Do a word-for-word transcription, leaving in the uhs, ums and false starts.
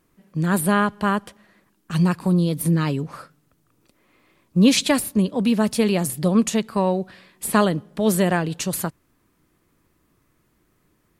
na západ a nakoniec na juh. Nešťastní obyvatelia z domčekov sa len pozerali, čo sa